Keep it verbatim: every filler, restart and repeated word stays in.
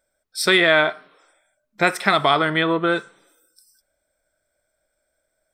So yeah, that's kind of bothering me a little bit.